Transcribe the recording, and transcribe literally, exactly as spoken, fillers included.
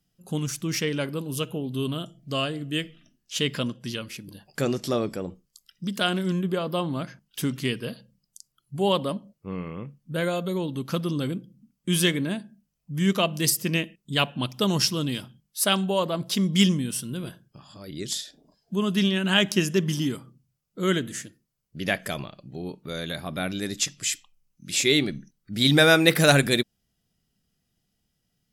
konuştuğu şeylerden uzak olduğuna dair bir şey kanıtlayacağım şimdi. Kanıtla bakalım. Bir tane ünlü bir adam var Türkiye'de. Bu adam Hı. beraber olduğu kadınların üzerine büyük abdestini yapmaktan hoşlanıyor. Sen bu adam kim bilmiyorsun değil mi? Hayır. Bunu dinleyen herkes de biliyor. Öyle düşün. Bir dakika ama bu böyle haberleri çıkmış bir şey mi? Bilmemem ne kadar garip.